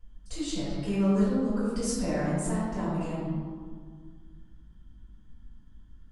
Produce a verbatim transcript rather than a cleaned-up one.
Tishet gave a little look of despair and sat down again.